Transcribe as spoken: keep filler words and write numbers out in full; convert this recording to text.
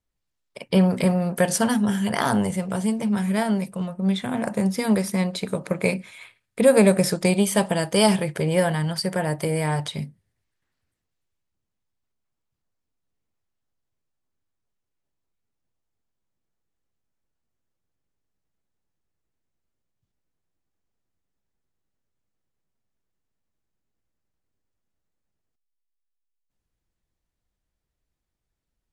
en, en personas más grandes, en pacientes más grandes, como que me llama la atención que sean chicos, porque creo que lo que se utiliza para T E A es risperidona, no sé para T D A H.